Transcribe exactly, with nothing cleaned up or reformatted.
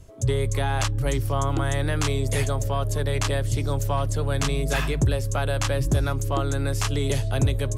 Dear God, pray for all my enemies. They gon' fall to their death, she gon' fall to her knees. I get blessed by the best and I'm falling asleep. A nigga